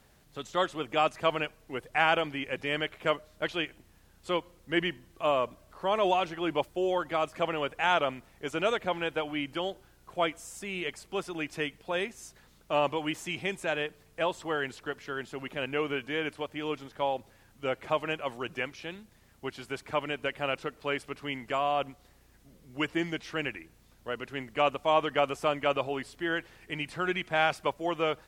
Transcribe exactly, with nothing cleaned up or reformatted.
So it starts with God's covenant with Adam, the Adamic covenant. Actually, so maybe uh, chronologically before God's covenant with Adam is another covenant that we don't quite see explicitly take place, uh, but we see hints at it elsewhere in Scripture, and so we kind of know that it did. It's what theologians call the covenant of redemption, which is this covenant that kind of took place between God within the Trinity, right? Between God the Father, God the Son, God the Holy Spirit. In eternity past, before the